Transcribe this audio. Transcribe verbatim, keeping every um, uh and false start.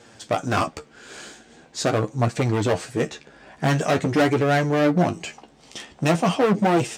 this button up, so my finger is off of it, and I can drag it around where I want. Now if I hold my